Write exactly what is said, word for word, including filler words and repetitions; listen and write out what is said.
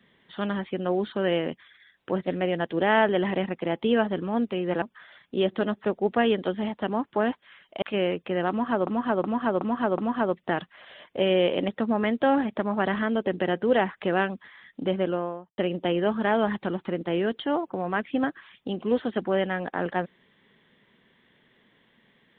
personas haciendo uso de pues del medio natural, de las áreas recreativas, del monte y de la y esto nos preocupa y entonces estamos pues que, que debamos adoptamos adoptamos adoptamos adoptamos adoptar. Eh, en estos momentos estamos barajando temperaturas que van desde los treinta y dos grados hasta los treinta y ocho como máxima, incluso se pueden alcanzar